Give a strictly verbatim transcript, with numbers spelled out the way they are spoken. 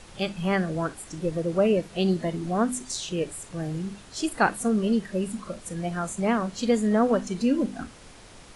Aunt Hannah wants to give it away if anybody wants it, she explained. She's got so many crazy quilts in the house now, she doesn't know what to do with them.